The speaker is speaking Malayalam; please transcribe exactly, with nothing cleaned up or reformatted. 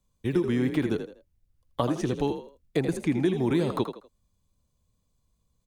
ബ്ലേഡ് ഉപയോഗിക്കരുത്. അത് ചിലപ്പോ എന്റെ സ്കിന്നിൽ മുറിയാക്കും.